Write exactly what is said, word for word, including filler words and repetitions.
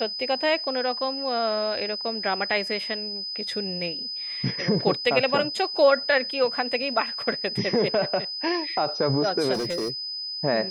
সত্যি কথায় কোনো রকম আহ, এরকম ড্রামাটাইজেশন কিছু নেই, এবং করতে গেলে আচ্ছা। বরঞ্চ কোর্ট আর কি ওখান থেকেই বার করে দেবে আচ্ছা, বুঝতে যৎসাথে। পেরেছি। হ্যাঁ। হুম।